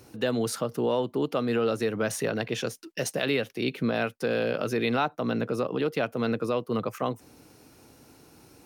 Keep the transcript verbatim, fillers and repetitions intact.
demózható autót, amiről azért beszélnek, és ezt, ezt elérték, mert azért én láttam ennek, az, vagy ott jártam ennek az autónak a Frankfurt